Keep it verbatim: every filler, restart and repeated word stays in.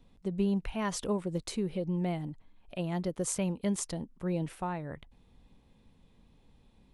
The beam passed over the two hidden men, and at the same instant Brian fired.